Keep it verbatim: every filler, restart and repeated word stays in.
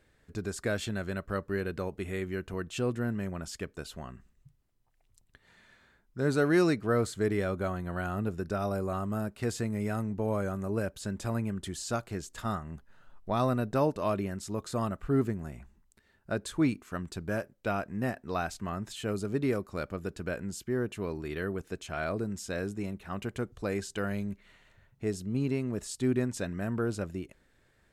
The discussion of inappropriate adult behavior toward children may want to skip this one. There's a really gross video going around of the Dalai Lama kissing a young boy on the lips and telling him to suck his tongue, while an adult audience looks on approvingly. A tweet from Tibet dot net last month shows a video clip of the Tibetan spiritual leader with the child and says the encounter took place during his meeting with students and members of the